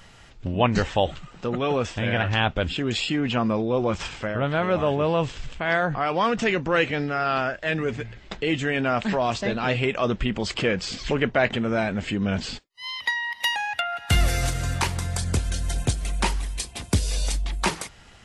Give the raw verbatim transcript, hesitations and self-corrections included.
Wonderful. The Lilith Fair. Ain't gonna happen. She was huge on the Lilith Fair. Remember the Lilith Fair? All right, why don't we take a break and uh, end with Adrian uh, Frost and I Hate Other People's Kids. We'll get back into that in a few minutes.